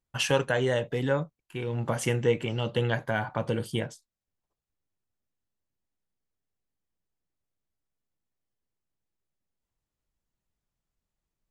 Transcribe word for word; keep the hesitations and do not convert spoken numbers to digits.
mayor caída de pelo que un paciente que no tenga estas patologías.